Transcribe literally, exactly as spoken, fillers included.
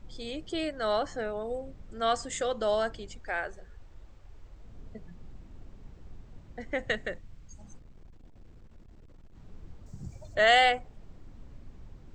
Kiki, nossa, é o nosso xodó aqui de casa. É,